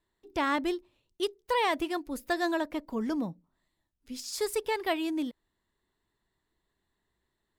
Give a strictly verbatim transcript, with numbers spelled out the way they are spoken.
ടാബിൽ ഇത്രയധികം പുസ്തകങ്ങളൊക്കെ കൊള്ളുമോ? വിശ്വസിക്കാൻ കഴിയുന്നില്ല.